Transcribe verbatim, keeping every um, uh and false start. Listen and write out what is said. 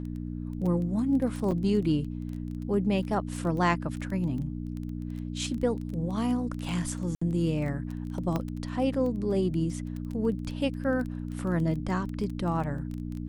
where wonderful beauty would make up for lack of training. She built wild castles in the air about titled ladies who would take her for an adopted daughter,